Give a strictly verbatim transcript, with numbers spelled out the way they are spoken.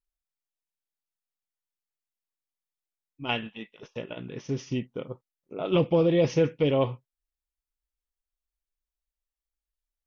Maldita sea, la necesito. Lo, lo podría hacer, pero